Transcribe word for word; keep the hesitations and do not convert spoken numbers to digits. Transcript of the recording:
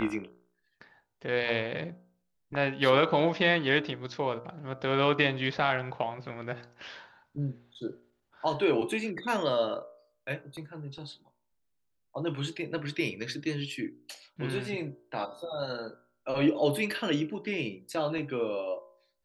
意境。对，那有的恐怖片也是挺不错的吧，什么《德州电锯杀人狂》什么的。嗯，是。哦，对，我最近看了，哎，我最近看那叫什么？哦，那不是电，那不是电影，那是电视剧。我最嗯近打算，呃，哦我最近看了一部电影，叫那个